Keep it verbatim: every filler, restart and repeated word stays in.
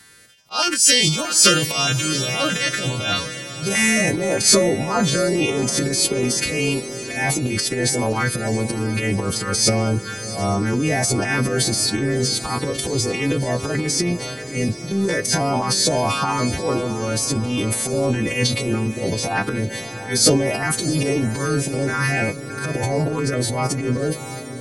I'm saying you're certified healer. How did that come about? Yeah, man. So my journey into this space came after the experience that my wife and I went through and gave birth to our son. Um, and we had some adverse experiences pop up towards the end of our pregnancy. And through that time, I saw how important it was to be informed and educated on what was happening. And so, man, after we gave birth, man, I had a couple homeboys that was about to give birth.